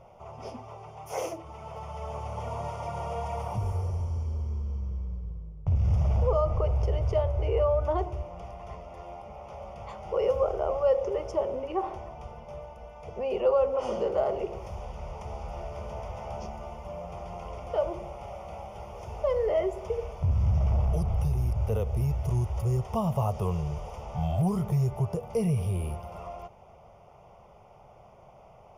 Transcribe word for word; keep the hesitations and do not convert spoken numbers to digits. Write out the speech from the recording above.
කොච්චර ඡන්දිය වුණත් ඔය බලව ඇතුලේ ඡන්දිය වීරවර්ණ මුදලාලි උත්තරීතර පීතෘත්වය පාවා දුන් මුර්ගයෙකුට එරෙහි